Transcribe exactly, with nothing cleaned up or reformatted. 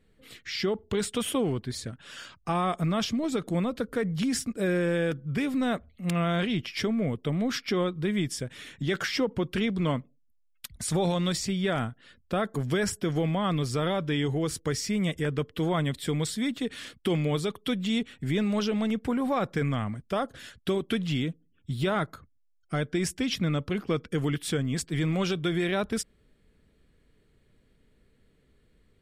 щоб пристосовуватися. А наш мозок, вона така дійсно, е, дивна е, річ. Чому? Тому що, дивіться, якщо потрібно свого носія так ввести в оману заради його спасіння і адаптування в цьому світі, то мозок тоді, він може маніпулювати нами, так? То тоді, як атеїстичний, наприклад, еволюціоніст, він може довіряти